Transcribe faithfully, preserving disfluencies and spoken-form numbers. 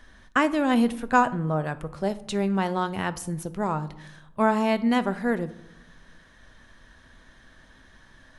Either I had forgotten Lord Uppercliff during my long absence abroad, or I had never heard of